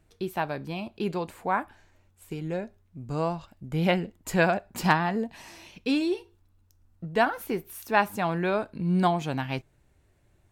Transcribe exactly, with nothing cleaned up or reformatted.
et ça va bien. Et d'autres fois, c'est le bordel total. Et dans cette situation-là, non, je n'arrête pas.